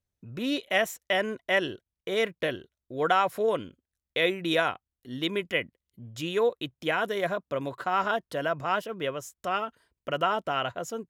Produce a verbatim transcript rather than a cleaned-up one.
B S N L, Airtel, Vodafone idea limited, Jio इत्यादयः प्रमुखाः चलभाषव्यवस्था प्रदातारः सन्ति।